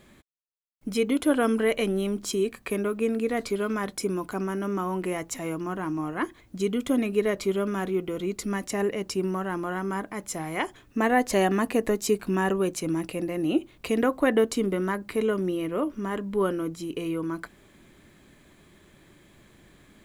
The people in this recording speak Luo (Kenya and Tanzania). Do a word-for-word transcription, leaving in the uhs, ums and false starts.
Ji duto romre e nyim chik kendo gin gi ratiro mar timo kamano maonge achaya moro amora. Ji duto nigi ratiro mar yudo rit machal e tim moro amora mar achaya, mar achaya maketho chik mar weche makende ni, kendo kwedo timbe mag kelo miero mar buono ji e yo makare.